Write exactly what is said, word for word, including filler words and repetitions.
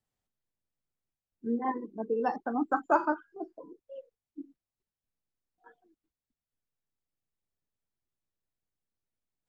لا ما تقلقش انا صح.